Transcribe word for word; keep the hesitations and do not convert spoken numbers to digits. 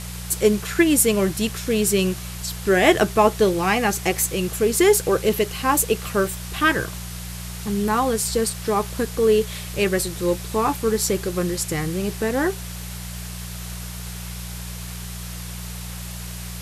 increasing or decreasing spread about the line as x increases, or if it has a curved pattern. And now let's just draw quickly a residual plot for the sake of understanding it better.